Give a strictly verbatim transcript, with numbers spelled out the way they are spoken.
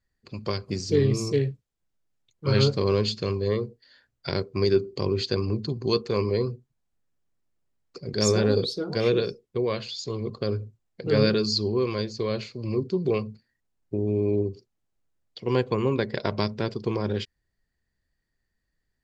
Um Sei, parquezinho, sei. um Aham. restaurante também. A comida do Paulista é muito boa também. A Sério? galera, Você acha galera, isso? eu acho sim, viu, cara? A Aham. galera zoa, mas eu acho muito bom. O, como é que é o nome daquela? A batata do Maré.